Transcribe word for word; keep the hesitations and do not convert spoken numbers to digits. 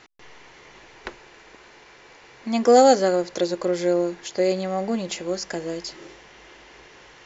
мне голова завтра закружила что я не могу ничего сказать